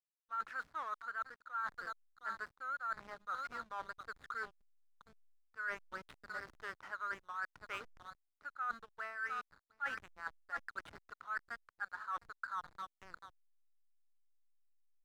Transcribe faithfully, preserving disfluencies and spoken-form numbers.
Montresor put up his glasses, and bestowed on him a few moments of scrutiny, during which the minister's heavily marked face took on the wary, fighting aspect which his department and the House of Commons knew.